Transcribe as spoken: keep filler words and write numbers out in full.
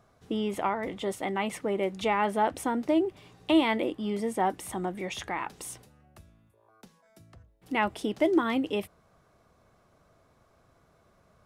These are just a nice way to jazz up something, and it uses up some of your scraps. Now keep in mind, if